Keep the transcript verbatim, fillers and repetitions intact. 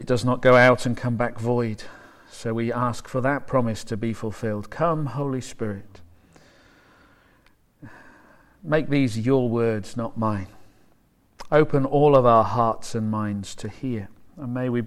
It does not go out and come back void. So we ask for that promise to be fulfilled. Come, Holy Spirit. Make these your words, not mine. Open all of our hearts and minds to hear. And may we